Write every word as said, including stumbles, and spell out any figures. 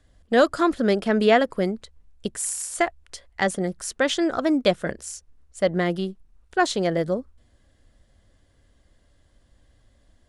No compliment can be eloquent, except as an expression of indifference, said Maggie, flushing a little.